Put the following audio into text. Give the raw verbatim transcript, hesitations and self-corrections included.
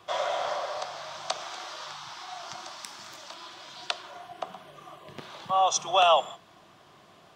Master well.